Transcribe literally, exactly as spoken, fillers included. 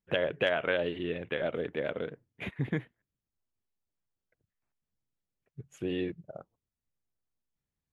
Te, te agarré ahí, eh, te agarré, te agarré. Sí,